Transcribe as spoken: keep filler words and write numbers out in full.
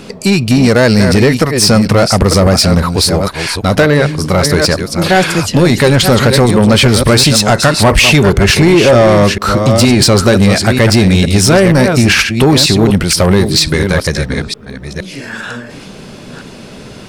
и генеральный директор Центра образовательных услуг. Наталья, здравствуйте. Здравствуйте. Ну и, конечно же, хотелось бы вначале спросить, а как вообще вы пришли э, к идее создания Академии дизайна и что сегодня представляет из себя эта Академия?